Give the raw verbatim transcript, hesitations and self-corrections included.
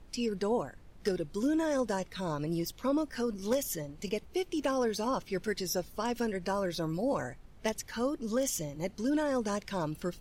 to your door. Go to Blue Nile dot com and use promo code LISTEN to get fifty dollars off your purchase of five hundred dollars or more. That's code LISTEN at Blue Nile dot com for